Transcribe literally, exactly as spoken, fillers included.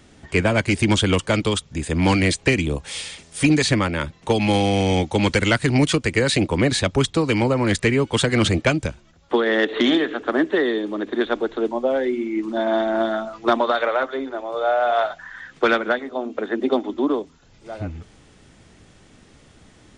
Quedada que hicimos en Los Cantos, dice Monesterio. Fin de semana, como, como te relajes mucho, te quedas sin comer. Se ha puesto de moda Monesterio, cosa que nos encanta. Pues sí, exactamente. Monesterio se ha puesto de moda y una, una moda agradable y una moda, pues la verdad que con presente y con futuro. La